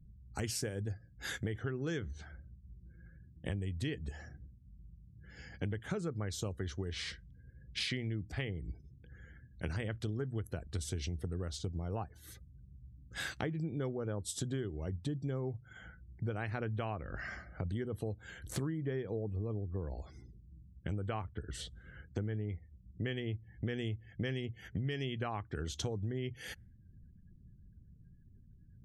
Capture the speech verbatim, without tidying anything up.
I said, make her live. And they did. And because of my selfish wish, she knew pain, and I have to live with that decision for the rest of my life. I didn't know what else to do. I did know that I had a daughter, a beautiful three-day-old little girl, and the doctors, the many, many, many, many, many doctors told me